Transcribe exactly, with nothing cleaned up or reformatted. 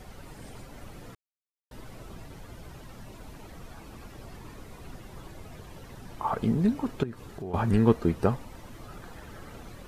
아, 있는 것도 있고 아닌 것도 있다?